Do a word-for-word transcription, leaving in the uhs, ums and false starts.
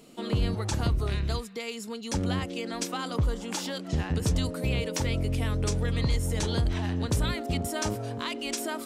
only and recover. Those days when you block and unfollow cause you shook, but still create a fake account to reminisce and look. When times get tough, I get tough.